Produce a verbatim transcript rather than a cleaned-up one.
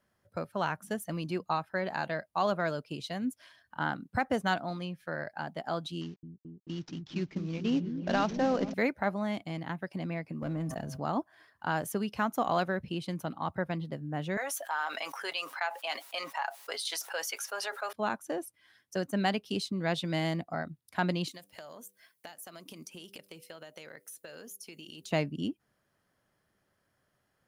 prophylaxis, and we do offer it at our, all of our locations. Um, PrEP is not only for uh, the L G B T Q community, but also it's very prevalent in African American women as well. Uh, so we counsel all of our patients on all preventative measures, um, including PrEP and N P E P, which is post-exposure prophylaxis. So it's a medication regimen or combination of pills that someone can take if they feel that they were exposed to the H I V.